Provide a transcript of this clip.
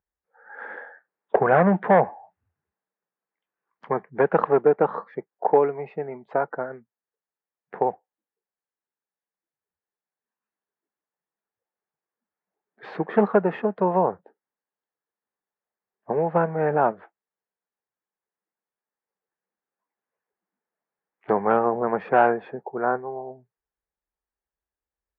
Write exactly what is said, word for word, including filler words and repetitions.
כולנו פה. זאת אומרת, בטח ובטח שכל מי שנמצא כאן פה. סוג של חדשות טובות. לא מובן מאליו. זה אומר למשל שכולנו